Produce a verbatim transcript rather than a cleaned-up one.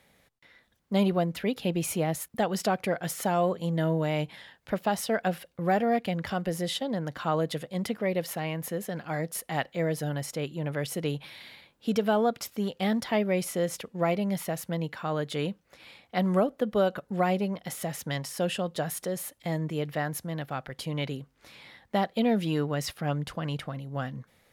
ninety-one point three K B C S, that was Doctor Asao Inoue, professor of rhetoric and composition in the College of Integrative Sciences and Arts at Arizona State University. He developed the anti-racist writing assessment ecology and wrote the book Writing Assessment, Social Justice and the Advancement of Opportunity. That interview was from twenty twenty-one.